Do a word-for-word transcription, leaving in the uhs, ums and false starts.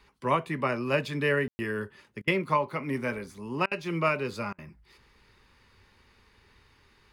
Brought to you by Legendary Gear, the game call company that is legend by design.